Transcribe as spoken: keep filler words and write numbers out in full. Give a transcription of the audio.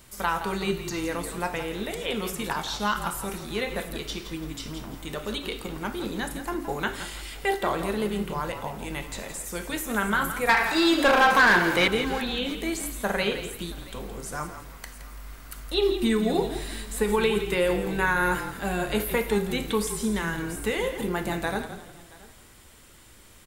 strato leggero sulla pelle e lo si lascia assorbire per dieci quindici minuti, dopodiché con una pilina si tampona per togliere l'eventuale olio in eccesso. E questa è una maschera idratante ed emoliente strepitosa. In più, se volete un uh, effetto detossinante, prima di andare a